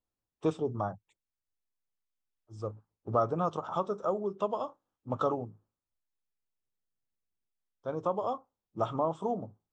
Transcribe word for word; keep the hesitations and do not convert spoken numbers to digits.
تفرد معاك. بالظبط. وبعدين هتروح حاطط اول طبقه مكرونه، تاني طبقه لحمه مفرومه،